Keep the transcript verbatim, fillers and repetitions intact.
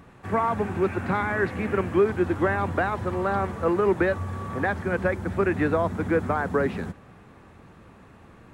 Problems with the tires, keeping them glued to the ground, bouncing around a little bit, and that's going to take the footages off the good vibration.